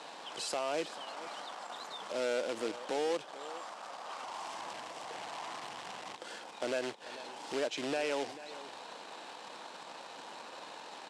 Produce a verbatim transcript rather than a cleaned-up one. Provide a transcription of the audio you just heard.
the side uh, of the board, and then we actually nail